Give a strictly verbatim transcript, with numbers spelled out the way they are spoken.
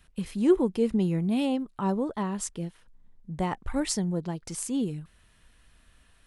If you will give me your name, I will ask if that person would like to see you.